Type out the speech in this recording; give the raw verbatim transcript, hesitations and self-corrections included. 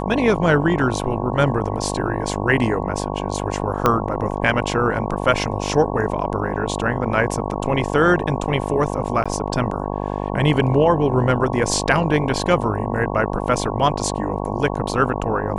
Many of my readers will remember the mysterious radio messages which were heard by both amateur and professional shortwave operators during the nights of the twenty-third and twenty-fourth of last September, and even more will remember the astounding discovery made by Professor Montesquieu of the Lick Observatory on